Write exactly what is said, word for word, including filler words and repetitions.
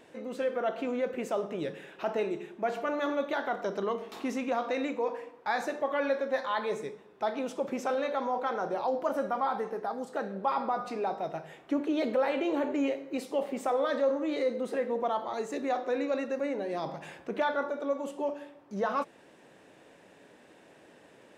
एक दूसरे पे रखी हुई है, फिसलती है हथेली। बचपन में हम लोग क्या करते थे, लोग किसी की हथेली को ऐसे पकड़ लेते थे आगे से ताकि उसको फिसलने का मौका ना दे, और ऊपर से दबा देते थे। अब उसका बाप बाप चिल्लाता था, क्योंकि ये ग्लाइडिंग हड्डी है, इसको फिसलना जरूरी है एक दूसरे के ऊपर। आप ऐसे भी हथेली वाली दे भाई ना यहाँ पर, तो क्या करते थे लोग, उसको यहाँ